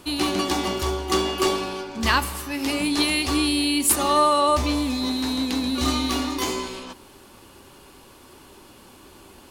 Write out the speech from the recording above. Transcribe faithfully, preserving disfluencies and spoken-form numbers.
نفحه